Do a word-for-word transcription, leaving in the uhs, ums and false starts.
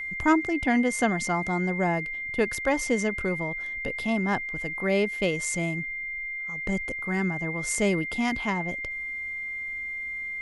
promptly turned a somersault on the rug to express his approval, but came up with a grave face, saying, "I'll bet that grandmother will say we can't have it."